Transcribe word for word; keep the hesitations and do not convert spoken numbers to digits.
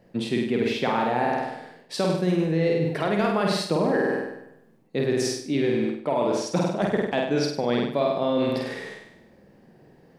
and should give a shot at something that kind of got my start, if it's even called a start at this point. But um,